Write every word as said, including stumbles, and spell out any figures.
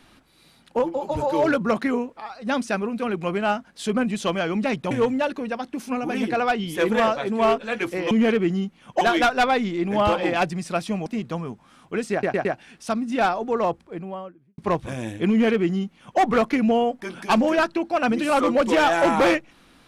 Oh, oh, oh, oh, le bloqué, oh, Yam Sameroun, on le bloqué là, semaine du sommet, on y a donc, on y a le Kojaba tout fond là-bas, il y a là-bas, et noir, et noir, et noir, béni, là-bas, et noir, et administration, monté, donc, on laisse, samedi à Obolop, et noir, propre, et nous y a béni, au bloqué, mon, à Moyato, qu'on a mis dans le Modia, au B.